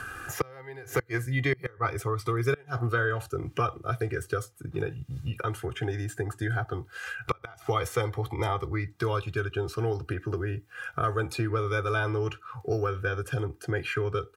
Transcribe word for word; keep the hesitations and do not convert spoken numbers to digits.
So, I mean, it's, it's you do hear about these horror stories. They don't happen very often, but I think it's just, you know, you, unfortunately, these things do happen. But that's why it's so important now that we do our due diligence on all the people that we uh, rent to, whether they're the landlord or whether they're the tenant, to make sure that